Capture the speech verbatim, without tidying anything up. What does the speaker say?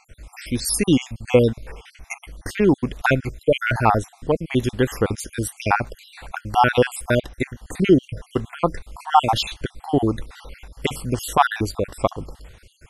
you see, the include and require has one major difference is that, and that is that include would not crash the code if the file is not found.